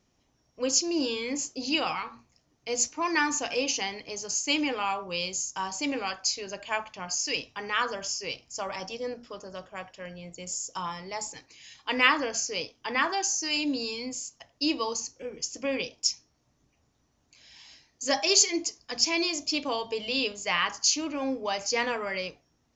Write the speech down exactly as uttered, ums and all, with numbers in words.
which means year. Its pronunciation is similar with uh, similar to the character sui, another sui. Sorry, I didn't put the character in this uh, lesson. Another sui. Another sui means evil spirit. The ancient Chinese people believe that children were generally